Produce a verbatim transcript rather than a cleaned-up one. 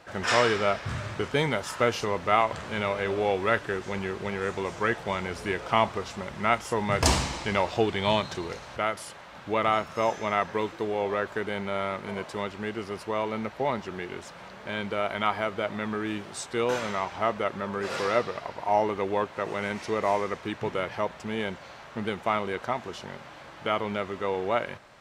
I can tell you that the thing that's special about, you know, a world record when you're when you're able to break one is the accomplishment, not so much, you know, holding on to it. That's what I felt when I broke the world record in uh, in the two hundred meters as well in the four hundred meters, and uh, and I have that memory still, and I'll have that memory forever of all of the work that went into it, all of the people that helped me, and, and then finally accomplishing it. That'll never go away.